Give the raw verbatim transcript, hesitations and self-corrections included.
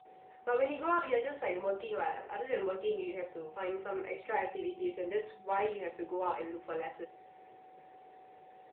But when you grow up, you're just like working, right? Other than working, you have to find some extra activities, and that's why you have to go out and look for lessons.